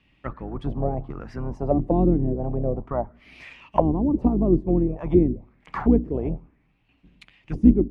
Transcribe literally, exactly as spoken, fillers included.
miracle, which is miraculous. And it says, our Father in heaven, and we know the prayer. Um, I want to talk about this morning, again, quickly, the secret